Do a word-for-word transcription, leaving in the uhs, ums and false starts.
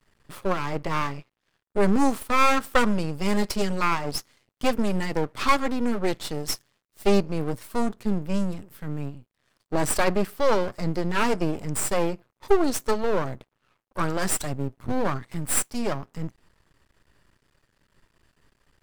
before I die. Remove far from me vanity and lies. Give me neither poverty nor riches. Feed me with food convenient for me, lest I be full and deny thee and say, Who is the Lord? Or lest I be poor and steal and